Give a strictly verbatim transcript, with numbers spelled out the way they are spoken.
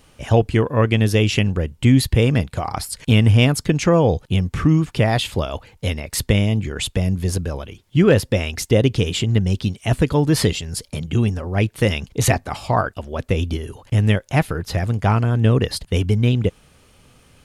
help your organization reduce payment costs, enhance control, improve cash flow, and expand your spend visibility. U S. Bank's dedication to making ethical decisions and doing the right thing is at the heart of what they do, and their efforts haven't gone unnoticed. They've been named